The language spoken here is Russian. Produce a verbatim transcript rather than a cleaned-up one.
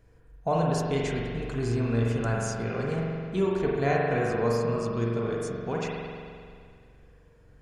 Он обеспечивает инклюзивное финансирование и укрепляет производственно-сбытовые цепочки.